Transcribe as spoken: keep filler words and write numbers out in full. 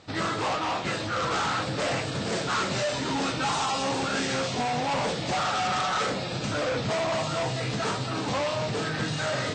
You're gonna get your ass kicked. I'll give you a dollar and you won't turn. There's all no things out to hold.